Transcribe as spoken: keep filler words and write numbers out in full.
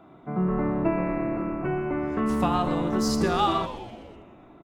Follow the star.